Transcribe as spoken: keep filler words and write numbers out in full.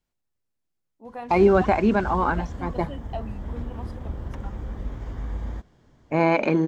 وكان في ايوه مسلسل تقريبا، اه انا مسلسل سمعتها. انتشرت قوي، كل مصر كانت بتسمعها. آه